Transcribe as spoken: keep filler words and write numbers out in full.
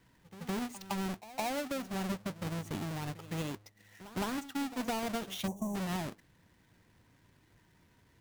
based on all of those wonderful things that you want to create. Last week was all about shaking them out.